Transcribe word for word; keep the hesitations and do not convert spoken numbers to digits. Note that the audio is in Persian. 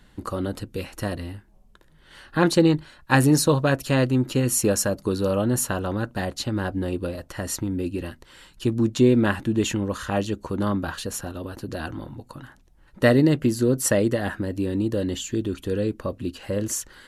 امکانات بهتره؟ همچنین از این صحبت کردیم که سیاستگزاران سلامت بر چه مبنایی باید تصمیم بگیرن که بودجه محدودشون رو خرج کدام بخش سلامت و درمان بکنن. در این اپیزود سعید احمدیانی، دانشجوی دکترای پابلیک هلس